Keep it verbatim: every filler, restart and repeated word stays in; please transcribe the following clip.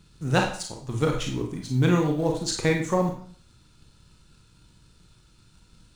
That's what the virtue of these mineral waters came from.